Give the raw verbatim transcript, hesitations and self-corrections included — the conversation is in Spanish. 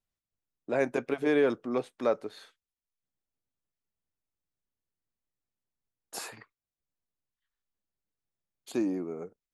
La gente prefirió el- los platos. Sí, sí, güey.